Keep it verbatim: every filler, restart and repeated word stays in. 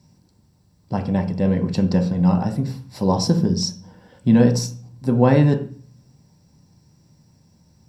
like an academic, which I'm definitely not. I think philosophers, you know, it's the way that